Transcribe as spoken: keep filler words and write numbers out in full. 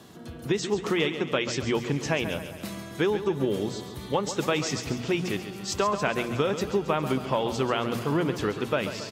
This will create the base of your container. Build the walls. Once the base is completed, start adding vertical bamboo poles around the perimeter of the base.